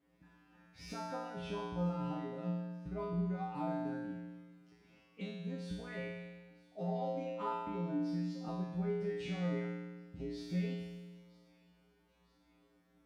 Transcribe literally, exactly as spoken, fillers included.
Sakala Shobhana Prabhuda Ardhani. In this way, all the opulences of Advaita Acharya, his faith,